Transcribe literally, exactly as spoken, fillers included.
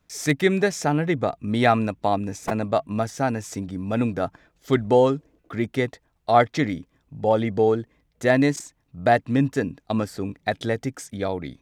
ꯁꯤꯛꯀꯤꯝꯗ ꯁꯥꯟꯅꯔꯤꯕ ꯃꯤꯌꯥꯝꯅ ꯄꯥꯝꯅ ꯁꯥꯟꯅꯕ ꯃꯁꯥꯟꯅꯁꯤꯡꯒꯤ ꯃꯅꯨꯡꯗ football, cricket, archery, volleyball, tennis, badminton, ꯑꯃꯁꯨꯡ ꯑꯦꯊꯂꯦꯇꯤꯛꯁ ꯌꯥꯎꯔꯤ꯫